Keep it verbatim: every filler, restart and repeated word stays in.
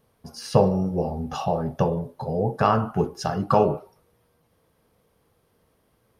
宋皇臺道嗰間缽仔糕